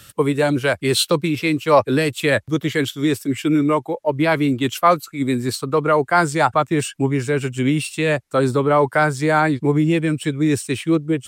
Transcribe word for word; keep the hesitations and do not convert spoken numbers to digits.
Powiedziałem, że jest sto pięćdziesięciolecie w dwa tysiące dwudziestym siódmym roku objawień gietrzwałdzkich, więc jest to dobra okazja. Papież mówi, że rzeczywiście to jest dobra okazja i mówi, nie wiem, czy dwudziesty siódmy,